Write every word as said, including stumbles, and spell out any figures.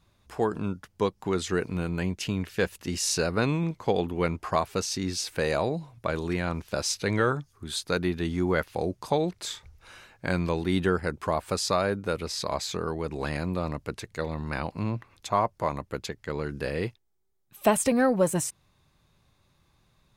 important book was written in nineteen fifty-seven called When Prophecies Fail by Leon Festinger, who studied a U F O cult, and the leader had prophesied that a saucer would land on a particular mountain top on a particular day. Festinger was a